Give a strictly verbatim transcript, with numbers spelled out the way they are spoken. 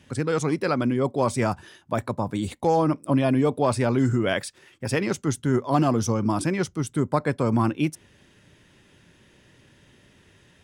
Silloin jos on itsellä mennyt joku asia vaikkapa vihkoon, on jäänyt joku asia lyhyeksi, ja sen jos pystyy analysoimaan, sen jos pystyy paketoimaan itse,